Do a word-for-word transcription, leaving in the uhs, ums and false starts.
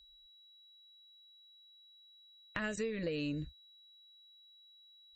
Azulene,